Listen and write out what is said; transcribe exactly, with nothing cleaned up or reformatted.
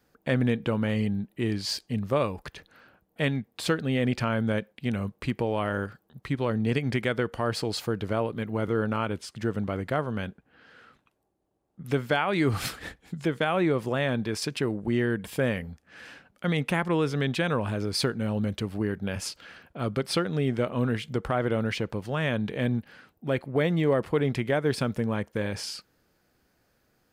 eminent domain is invoked. And certainly any time that, you know, people are people are knitting together parcels for development, whether or not it's driven by the government, the value of, the value of land is such a weird thing. I mean, capitalism in general has a certain element of weirdness, uh, but certainly the owner, the private ownership of land. And like when you are putting together something like this,